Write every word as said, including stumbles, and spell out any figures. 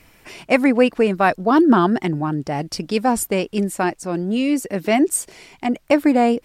Every week we invite one mum and one dad to give us their insights on news, events and everyday